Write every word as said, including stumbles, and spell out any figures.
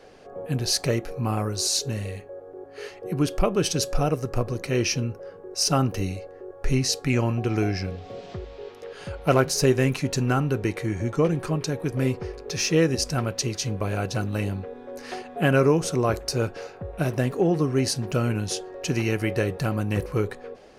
and escape Mara's snare. It was published as part of the publication Santi, Peace Beyond Delusion. I'd like to say thank you to Nanda Bhikkhu, who got in contact with me to share this Dhamma teaching by Ajahn Liam. And I'd also like to uh, thank all the recent donors to the Everyday Dhamma Network